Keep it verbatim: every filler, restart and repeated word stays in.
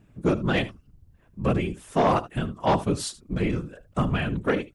good man, but he thought an office made a man great.